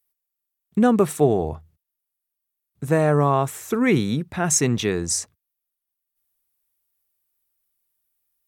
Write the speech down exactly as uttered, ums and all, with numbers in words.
Number four. There are three passengers.